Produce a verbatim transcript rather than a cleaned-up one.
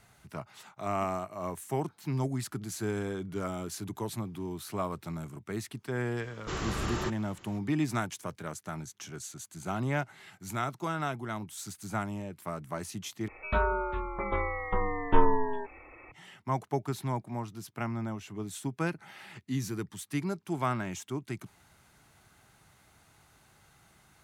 Да. А, а, Форд много искат да се, да се докоснат до славата на европейските производители на автомобили. Знаят, че това трябва да стане чрез състезания. Знаят кое е най-голямото състезание. Това е двайсет и четири. Малко по-късно, ако може да се спрем на него, ще бъде супер. И за да постигнат това нещо, тъй като